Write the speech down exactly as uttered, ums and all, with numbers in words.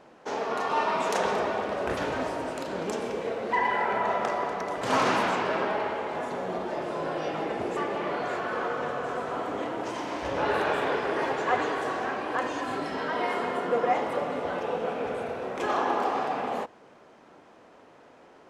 Dobre?